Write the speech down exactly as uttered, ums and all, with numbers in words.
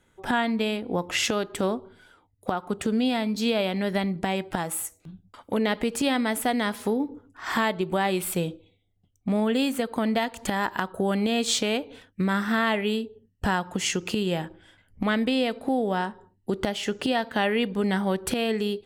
upande wa kushoto kwa kutumia njia ya Northern Bypass. Unapitia Masanafu hadi Bwaise. Muulize kondakta akuoneshe mahali pa kushukia. Mwambie kuwa utashukia karibu na hoteli